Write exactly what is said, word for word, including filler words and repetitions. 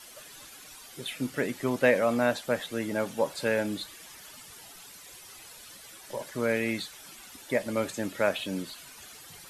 There's some pretty cool data on there, especially, you know, what terms, what queries get the most impressions.